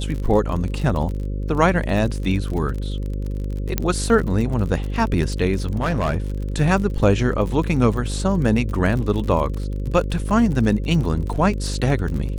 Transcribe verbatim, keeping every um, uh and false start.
report on the kennel, the writer adds these words: "It was certainly one of the happiest days of my life to have the pleasure of looking over so many grand little dogs, but to find them in England quite staggered me.